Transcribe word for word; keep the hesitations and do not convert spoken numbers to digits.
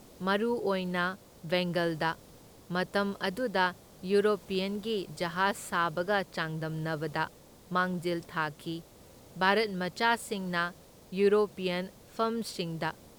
ꯃꯔꯨꯑꯣꯏꯅ ꯕꯦꯡꯒꯜꯗ, ꯃꯇꯝ ꯑꯗꯨꯗ ꯌꯨꯔꯣꯄꯤꯌꯟꯒꯤ ꯖꯍꯥꯖ ꯁꯥꯕꯒ ꯆꯥꯡꯗꯝꯅꯕꯗ ꯃꯥꯡꯖꯤꯜ ꯊꯥꯈꯤ, ꯚꯥꯔꯠ ꯃꯆꯥꯁꯤꯡꯅ ꯌꯨꯔꯣꯄꯤꯌꯟ ꯐꯔꯝꯁꯤꯡꯗ